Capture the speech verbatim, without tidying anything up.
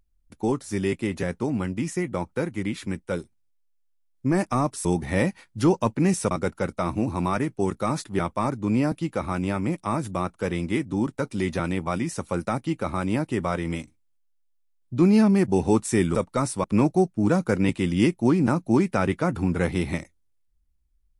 Coat जिले के जैतो मंडी से डॉक्टर गिरीश मित्तल। मैं आप सोग है जो अपने स्वागत करता हूं हमारे पॉडकास्ट व्यापार दुनिया की कहानियां में। आज बात करेंगे दूर तक ले जाने वाली सफलता की कहानियां के बारे में। दुनिया में बहुत से लोग अपना सपनों को पूरा करने के लिए कोई ना कोई तरीका ढूंढ रहे हैं।